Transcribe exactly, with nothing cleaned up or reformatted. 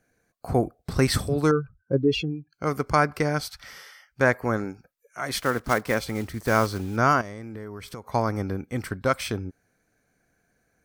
quote, placeholder edition of the podcast. Back when I started podcasting in two thousand nine, they were still calling it an introduction.